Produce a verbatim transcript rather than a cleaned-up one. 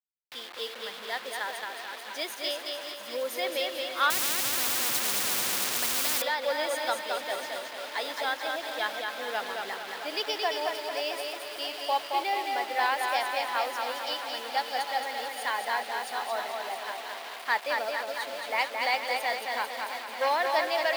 की एक महिला के साथ जिसके भरोसे में आज महिला पुलिस कंप्लेंट है। आइए जानते हैं क्या है पूरा मामला। दिल्ली के कनॉट प्लेस के पॉपुलर मद्रास कैफे हाउस में एक महिला कस्टमर ने सादा डोसा ऑर्डर किया था। खाते वक्त कुछ ब्लैक ब्लैक जैसा दिखा। गौर करने पर